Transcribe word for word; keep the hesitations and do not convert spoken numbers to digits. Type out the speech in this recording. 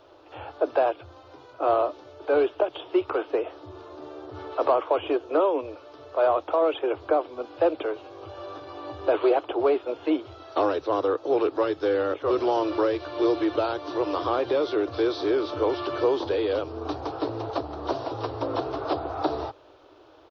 that uh, there is such secrecy about what is known by authoritative government centers that we have to wait and see. All right, Father, hold it right there. Sure. Good long break. We'll be back from the high desert. This is Coast to Coast A M.